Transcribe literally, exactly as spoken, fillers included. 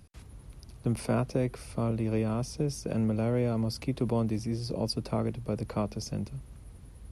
Lymphatic filariasis and malaria are mosquito-borne diseases also targeted by the Carter Center.